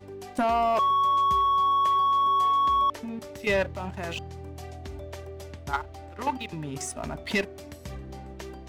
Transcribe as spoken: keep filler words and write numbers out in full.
To... Pierdolę. Na drugim miejscu, a na pierwszym